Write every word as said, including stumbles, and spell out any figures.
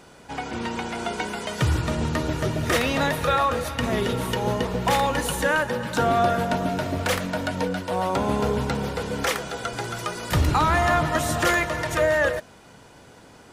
Pain I felt is paid for, all is said and done. Oh, I am restricted.